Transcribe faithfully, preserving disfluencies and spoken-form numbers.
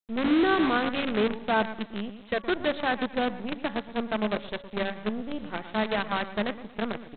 मुन्ना मांगे मेन्सात् इति चतुर्दशाधिकद्विसहस्रतमवर्षस्य हिन्दीभाषायाः चलच्चित्रमस्ति।